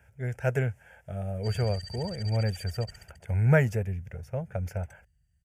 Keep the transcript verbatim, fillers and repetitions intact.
다들 오셔갖고 응원해 주셔서 정말 이 자리를 빌어서 감사